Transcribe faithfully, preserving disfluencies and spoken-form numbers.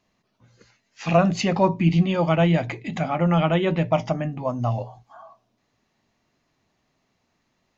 Frantziako Pirinio Garaiak eta Garona Garaia departamenduan dago.